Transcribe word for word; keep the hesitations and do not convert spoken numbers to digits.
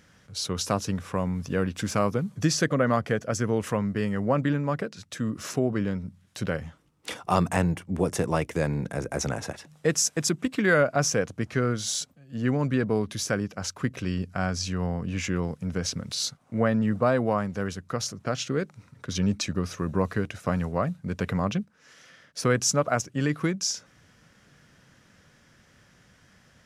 So starting from the early two thousands, this secondary market has evolved from being a one billion market to four billion today. Um, and what's it like then as, as an asset? It's it's a peculiar asset because you won't be able to sell it as quickly as your usual investments. When you buy wine, there is a cost attached to it because you need to go through a broker to find your wine. They take a margin. So it's not as illiquid.